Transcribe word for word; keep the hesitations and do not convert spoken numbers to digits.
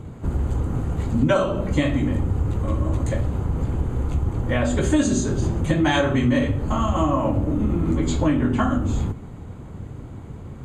No, it can't be made. Oh, okay. Ask a physicist, can matter be made? Oh, explain their terms.